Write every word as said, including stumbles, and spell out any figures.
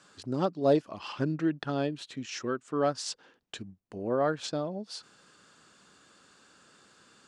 Is not life a hundred times too short for us to bore ourselves?